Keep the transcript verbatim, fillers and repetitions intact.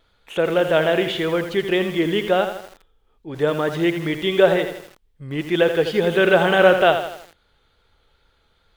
सरला जाणारी शेवटची ट्रेन गेली का? उद्या माझी एक मीटिंग आहे, मी तिला कशी हजर राहणार आता?